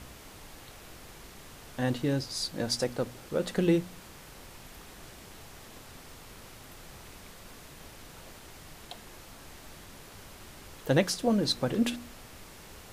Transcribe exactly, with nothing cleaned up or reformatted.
and here's yeah, stacked up vertically. The next one is quite interesting.